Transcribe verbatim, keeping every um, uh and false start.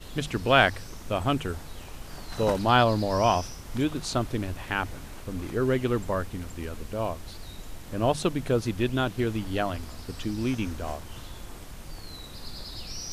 Mister Black, the hunter, though a mile or more off, knew that something had happened from the irregular barking of the other dogs, and also because he did not hear the yelling of the two leading dogs.